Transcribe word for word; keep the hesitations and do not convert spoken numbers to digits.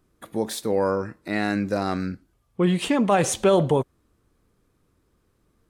bookstore, and um, well, you can't buy spell book.